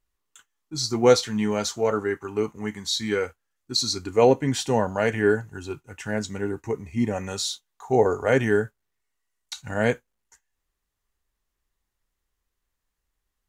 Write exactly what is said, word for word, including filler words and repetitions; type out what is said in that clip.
This is the western U S water vapor loop, and we can see a, this is a developing storm right here. There's a, a transmitter. They're putting heat on this core right here. All right.